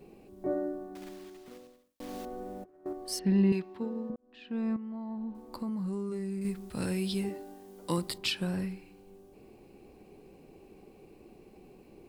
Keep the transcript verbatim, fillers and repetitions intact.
Сліпучим оком глипає от чай.